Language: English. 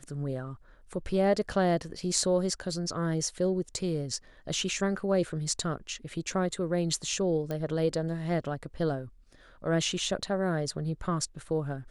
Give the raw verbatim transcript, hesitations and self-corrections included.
than we are, for Pierre declared that he saw his cousin's eyes fill with tears as she shrank away from his touch if he tried to arrange the shawl they had laid under her head like a pillow, or as she shut her eyes when he passed before her.